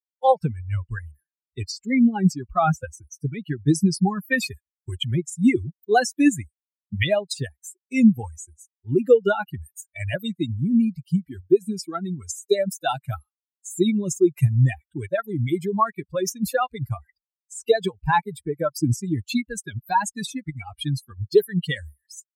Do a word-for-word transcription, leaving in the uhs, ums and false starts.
Ultimate no-brainer. It streamlines your processes to make your business more efficient, which makes you less busy. Mail checks, invoices, legal documents, and everything you need to keep your business running with Stamps dot com. Seamlessly connect with every major marketplace and shopping cart. Schedule package pickups and see your cheapest and fastest shipping options from different carriers.